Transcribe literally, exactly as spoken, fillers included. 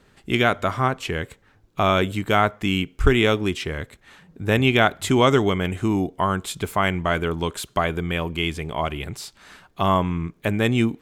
You got the hot chick. Uh, you got the pretty ugly chick. Then you got two other women who aren't defined by their looks by the male gazing audience. Um, and then you